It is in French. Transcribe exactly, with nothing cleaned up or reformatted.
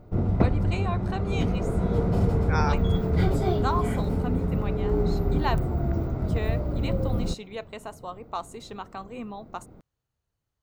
va livrer un premier récit. Ah. Dans son premier témoignage, il avoue qu'il est retourné chez lui après sa soirée passée chez Marc-André Aymon parce